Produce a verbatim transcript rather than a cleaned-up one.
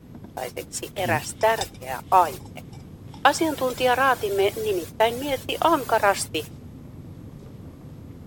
eräs tärkeä aihe. Asiantuntijaraatimme nimittäin mietti ankarasti,